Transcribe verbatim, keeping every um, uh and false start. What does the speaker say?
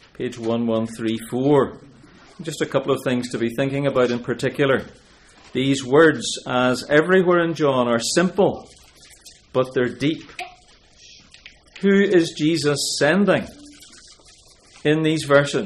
page one one three four. Just a couple of things to be thinking about in particular. These words, as everywhere in John, are simple, but they're deep. Who is Jesus sending in these verses?